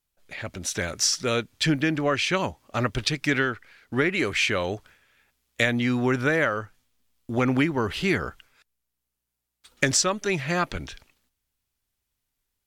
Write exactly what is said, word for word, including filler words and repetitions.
happenstance, uh, tuned into our show on a particular radio show, and you were there when we were here. And something happened.